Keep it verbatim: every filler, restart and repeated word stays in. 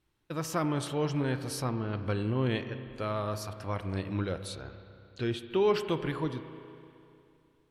Это самое сложное, это самое больное, это софтварная эмуляция. То есть то, что приходит